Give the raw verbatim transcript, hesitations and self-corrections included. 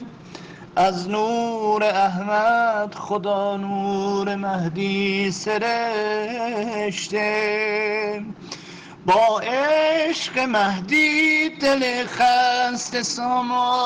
از نور احمد خدا نور مهدی سرشته، با عشق مهدی دل خسته سامان